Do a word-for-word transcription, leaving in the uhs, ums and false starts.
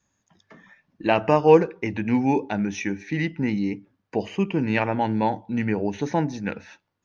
La parole est de nouveau à Monsieur Philippe Naillet, pour soutenir l'amendement numéro soixante-dix-neuf.